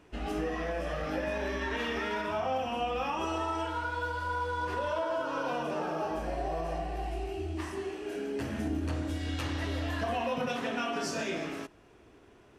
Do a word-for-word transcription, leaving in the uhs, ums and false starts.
Come on, open up your mouth and say,